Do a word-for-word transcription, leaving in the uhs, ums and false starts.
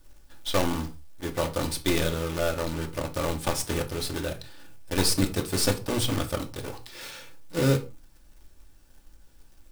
som vi pratar om spel eller om vi pratar om fastigheter och så vidare. Är det snittet för sektorn som är femtio då? Eh,